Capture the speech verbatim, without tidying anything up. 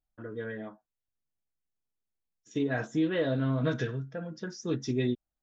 lo que veo. Sí, así veo, no, no te gusta mucho el sushi, que